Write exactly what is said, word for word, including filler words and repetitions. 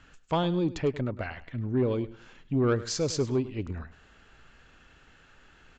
finally taken aback, and really, you are excessively ignorant.